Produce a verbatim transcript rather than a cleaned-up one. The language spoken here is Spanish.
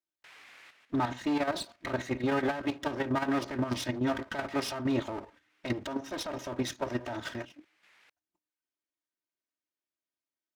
Macías recibió el hábito de manos de Monseñor Carlos Amigo, entonces arzobispo de Tánger.